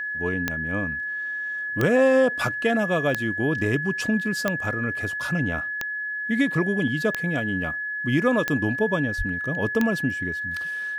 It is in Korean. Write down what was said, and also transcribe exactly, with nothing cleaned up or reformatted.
뭐였냐면 왜 밖에 나가가지고 내부 총질성 발언을 계속하느냐. 이게 결국은 이적행위 아니냐. 뭐 이런 어떤 논법 아니었습니까? 어떤 말씀 주시겠습니까?